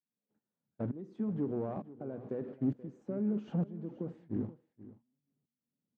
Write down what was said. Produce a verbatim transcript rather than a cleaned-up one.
La blessure du roi à la tête lui fit seule changer de coiffure.